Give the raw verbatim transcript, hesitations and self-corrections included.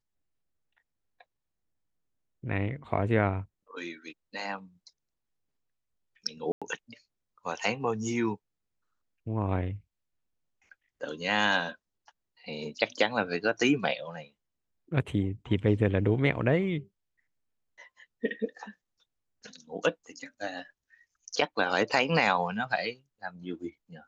Đấy, khó chưa? Người Việt Nam mày ngủ ít nhất vào tháng bao nhiêu? Đúng rồi. Tự nha, thì chắc chắn là phải có tí mẹo này. Ơ, thì thì bây giờ là đố mẹo đấy. Ngủ ít thì chắc là chắc là phải tháng nào nó phải làm nhiều việc nhỉ?